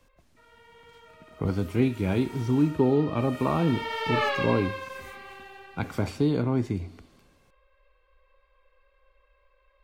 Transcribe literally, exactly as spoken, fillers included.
Roedd y dreigiau ddwy gôl ar y blaen wrth droi, ac felly yr oedd hi.